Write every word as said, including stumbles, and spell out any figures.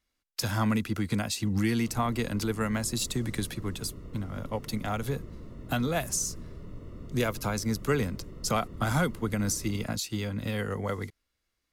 to how many people you can actually really target and deliver a message to, because people are just, you know, opting out of it, unless the advertising is brilliant. So I, I hope we're going to see actually an era where we